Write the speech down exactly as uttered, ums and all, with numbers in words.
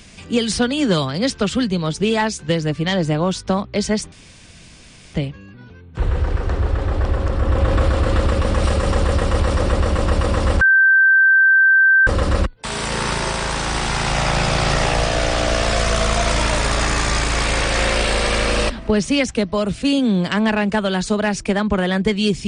Y el sonido en estos últimos días, desde finales de agosto, es este. Pues sí, es que por fin han arrancado las obras que dan por delante dieciocho